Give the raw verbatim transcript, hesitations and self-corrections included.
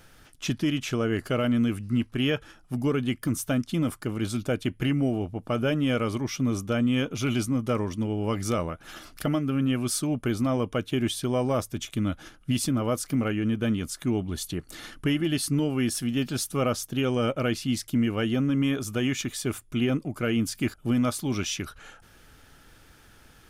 Четыре человека ранены в Днепре. В городе Константиновка в результате прямого попадания разрушено здание железнодорожного вокзала. Командование ВСУ признало потерю села Ласточкино в Ясиноватском районе Донецкой области. Появились новые свидетельства расстрела российскими военными, сдающихся в плен украинских военнослужащих.